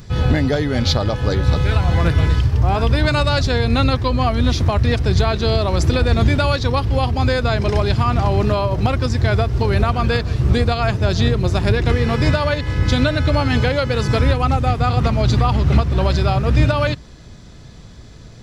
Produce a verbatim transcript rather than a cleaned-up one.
महंगाई و انشاءالله خدای خاطر دا دې وینا دا چې نن کوم وینش پارټي احتجاج راوستل دي ندی دا وایي چې وخت په وخت باندې د ایمل ولی خان او مرکزی قیادت په وینا باندې د دغه احتجاجي مظاهره کوي نو دی دا وایي چې نن کوم منګي او بیروزګاری ونه دا دغه د موجوده حکومت لوجدا نو دی دا وایي